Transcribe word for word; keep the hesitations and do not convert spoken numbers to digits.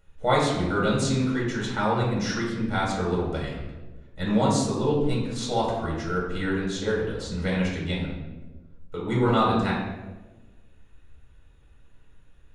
Twice we heard unseen creatures howling and shrieking past our little band, and once the little pink sloth creature appeared and stared at us and vanished again. But we were not attacked.